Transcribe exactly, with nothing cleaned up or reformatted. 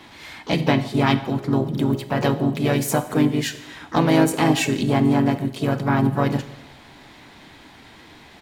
Egyben hiánypótló gyógypedagógiai szakkönyv is, amely az első ilyen jellegű kiadvány vagy